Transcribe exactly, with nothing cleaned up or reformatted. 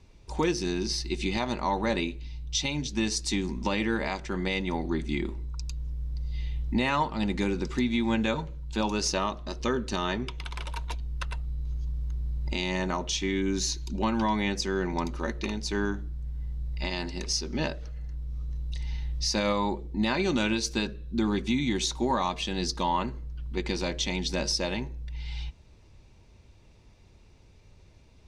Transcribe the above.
Quizzes, if you haven't already, change this to later after manual review. Now I'm going to go to the preview window, fill this out a third time, and I'll choose one wrong answer and one correct answer and hit submit. So now you'll notice that the review your score option is gone because I've changed that setting.